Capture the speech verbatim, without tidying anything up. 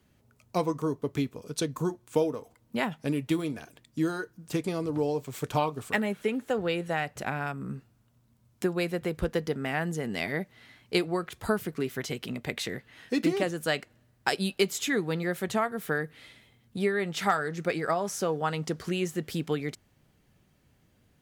of a group of people. It's a group photo. Yeah. And you're doing that. You're taking on the role of a photographer. And I think the way that um, the way that they put the demands in there, it worked perfectly for taking a picture. It did. Because it's like, it's true. When you're a photographer, you're in charge, but you're also wanting to please the people you're